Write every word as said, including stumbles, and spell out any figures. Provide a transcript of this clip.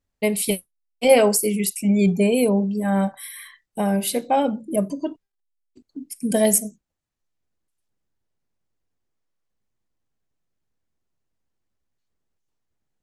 planifié ou c'est juste l'idée ou bien, euh, je sais pas, il y a beaucoup de raisons.